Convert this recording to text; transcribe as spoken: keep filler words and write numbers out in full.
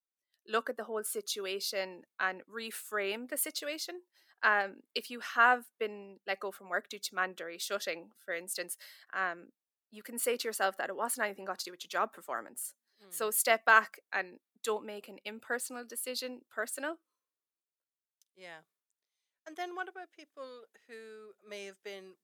look at the whole situation and reframe the situation. Um, if you have been let go from work due to mandatory shutting, for instance, um, you can say to yourself that it wasn't anything got to do with your job performance. Mm. So step back and don't make an impersonal decision personal. Yeah. And then what about people who may have been